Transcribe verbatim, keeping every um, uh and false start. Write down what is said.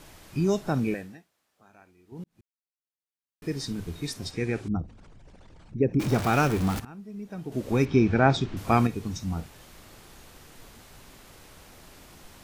ή όταν λένε παραλυρούν η συμμετοχή στα σχέδια του ΝΑΤΟ. Γιατί, για παράδειγμα, αν δεν ήταν το ΚΚΕ και η δράση του ΠΑΜΕ και των Σωμάτων,